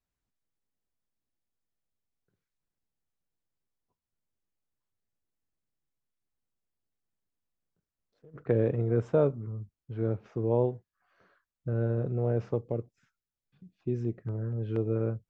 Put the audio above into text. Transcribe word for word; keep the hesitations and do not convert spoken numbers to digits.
Sim, porque é engraçado, não é? Jogar futebol, eh, não é só a parte física, não é? Ajuda.